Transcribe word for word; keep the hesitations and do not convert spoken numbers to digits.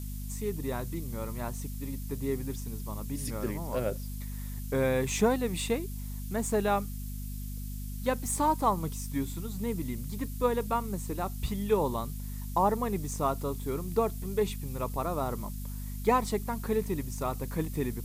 Tavsiyedir yani bilmiyorum ya siktir git de diyebilirsiniz bana bilmiyorum siktir ama. Evet. Ee, şöyle bir şey mesela ya bir saat almak istiyorsunuz ne bileyim gidip böyle ben mesela pilli olan Armani bir saate atıyorum dört bin beş bin lira para vermem. Gerçekten kaliteli bir saate kaliteli bir